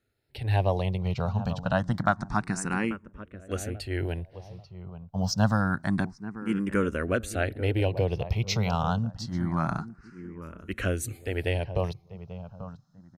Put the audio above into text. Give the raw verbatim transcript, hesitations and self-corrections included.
can have a landing page or a homepage, but I think about the podcasts that I listen to and almost never end up needing to go to their website. Maybe I'll go to the Patreon to uh, because maybe they have bonus. Maybe they have bonus.